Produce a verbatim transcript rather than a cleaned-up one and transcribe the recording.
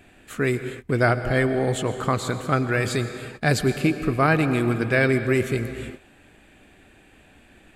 free, without paywalls or constant fundraising, as we keep providing you with a daily briefing